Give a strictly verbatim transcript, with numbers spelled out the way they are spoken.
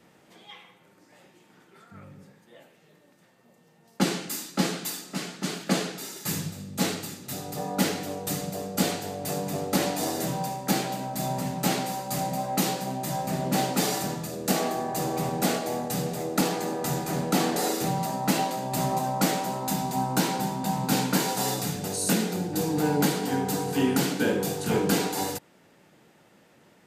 Feel better.